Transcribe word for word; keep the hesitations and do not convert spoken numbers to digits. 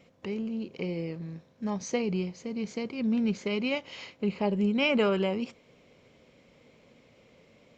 Peli, eh, no, serie, serie, serie, miniserie. El jardinero, ¿la viste?